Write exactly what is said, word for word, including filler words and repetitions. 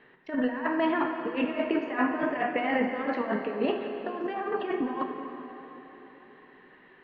जब लैब में हम रेडियो एक्टिव सैंपल्स रखते हैं रिसर्च वर्क के लिए, तो उसे हम किस बॉक्स